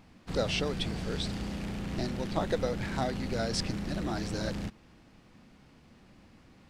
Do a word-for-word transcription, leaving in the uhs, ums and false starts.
I'll show it to you first, and we'll talk about how you guys can minimize that